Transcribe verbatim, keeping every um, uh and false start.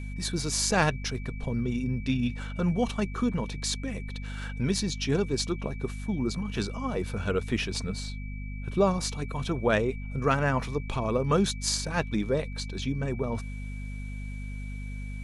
This was a sad trick upon me indeed, and what I could not expect, and Missus Jervis looked like a fool as much as I for her officiousness. At last I got away, and ran out of the parlour most sadly vexed, as you may well